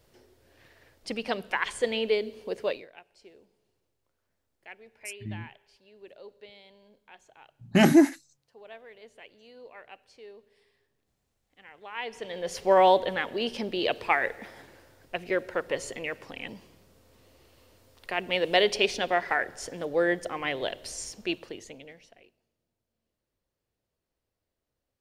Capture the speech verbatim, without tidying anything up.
to become fascinated with what you're up to. God, we pray that you would open us up to whatever it is that you are up to in our lives and in this world, and that we can be a part of your purpose and your plan. God, may the meditation of our hearts and the words on my lips be pleasing in your sight.